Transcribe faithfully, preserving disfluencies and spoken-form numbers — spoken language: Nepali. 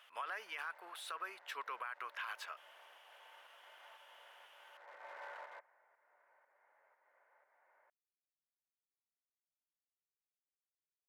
मलाई यहाँको सबै छोटो बाटो थाहा छ।